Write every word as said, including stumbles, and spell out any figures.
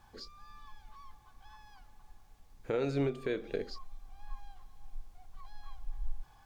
Hören Sie mit Fairplex.